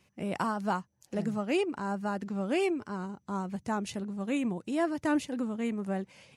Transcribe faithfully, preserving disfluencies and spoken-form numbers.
אהבה לגברים, אהבת גברים, אהבתם של גברים, או אי אהבתם של גברים, אבל